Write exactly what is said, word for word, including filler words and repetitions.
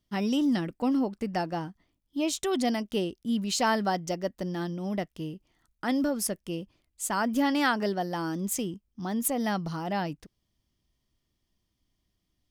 ಹಳ್ಳಿಲ್ ನಡ್ಕೊಂಡ್ ಹೋಗ್ತಿದ್ದಾಗ ಎಷ್ಟೋ ಜನಕ್ಕೆ ಈ ವಿಶಾಲ್ವಾದ್ ಜಗತ್ತನ್ನ ನೋಡಕ್ಕೆ, ಅನ್ಭವ್ಸಕ್ಕೆ ಸಾಧ್ಯನೇ ಆಗಲ್ವಲ್ಲ ಅನ್ಸಿ ಮನ್ಸೆಲ್ಲ ಭಾರ ಆಯ್ತು.